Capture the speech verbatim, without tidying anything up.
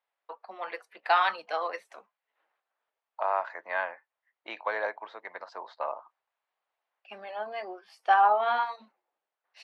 cómo lo explicaban y todo esto. Ah, genial. ¿Y cuál era el curso que menos te gustaba? Que menos me gustaba,